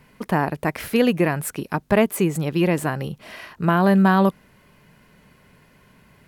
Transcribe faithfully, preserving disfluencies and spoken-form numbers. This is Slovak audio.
Oltár, tak filigransky a precízne vyrezaný, má len málo